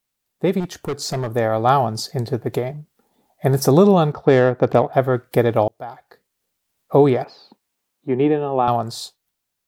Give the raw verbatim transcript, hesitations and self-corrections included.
They've each put some of their allowance into the game, and it's a little unclear that they'll ever get it all back. Oh yes, you need an allowance